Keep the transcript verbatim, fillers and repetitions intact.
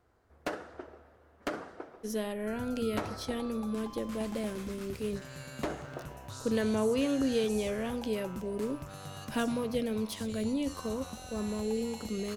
za rangi ya kijani mmoja baada ya mwingine. Kuna mawingu yenye rangi ya buluu pamoja na mchanganyiko wa mawingu